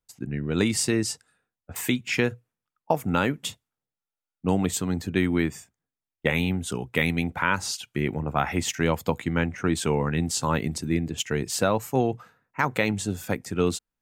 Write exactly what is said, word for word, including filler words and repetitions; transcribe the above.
to the new releases, a feature of note, normally something to do with games or gaming past, be it one of our history of documentaries or an insight into the industry itself, or how games have affected us